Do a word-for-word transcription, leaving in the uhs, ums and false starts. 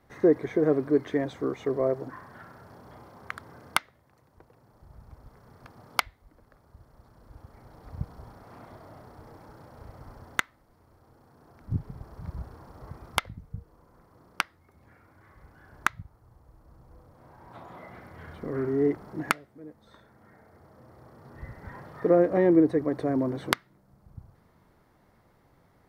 thick, it should have a good chance for survival. It's already eight and a half minutes. But I, I am going to take my time on this one.